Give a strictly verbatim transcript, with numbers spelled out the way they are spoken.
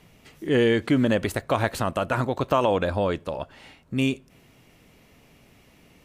kymmenen pilkku kahdeksan tai tähän koko taloudenhoitoon, niin